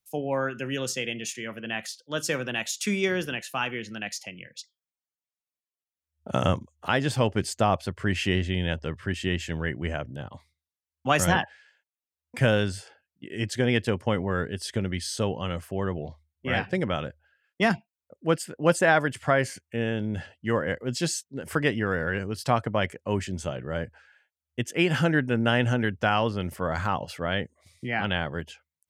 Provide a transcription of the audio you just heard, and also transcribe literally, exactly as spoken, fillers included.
for the real estate industry over the next, let's say over the next two years, the next five years, and the next ten years? Um, I just hope it stops appreciating at the appreciation rate we have now. Why is right? that? Because it's going to get to a point where it's going to be so unaffordable. Right? Yeah. Think about it. Yeah. What's the, what's the average price in your area? Let's just forget your area. Let's talk about like Oceanside, right? It's eight hundred to nine hundred thousand for a house, right? Yeah. On average.